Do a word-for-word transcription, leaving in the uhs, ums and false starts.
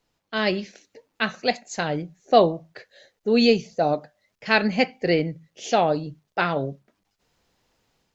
Aifft, athletau, ffowc, ddwyieithog, carnhedryn, lloi, bawb.